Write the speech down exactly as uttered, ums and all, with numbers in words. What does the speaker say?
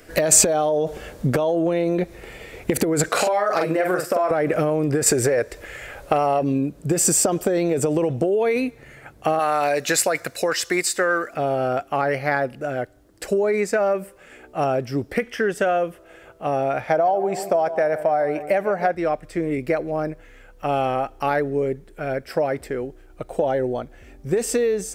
S L, Gullwing. If there was a car I never thought I'd own, this is it. Um, this is something as a little boy, uh, just like the Porsche Speedster, uh, I had uh, toys of, uh, drew pictures of, uh, had always thought that if I ever had the opportunity to get one, uh, I would uh, try to acquire one. This is